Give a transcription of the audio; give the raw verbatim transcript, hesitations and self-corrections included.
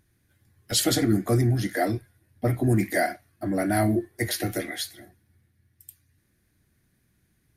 Es fa servir un codi musical per comunicar amb la nau extraterrestre.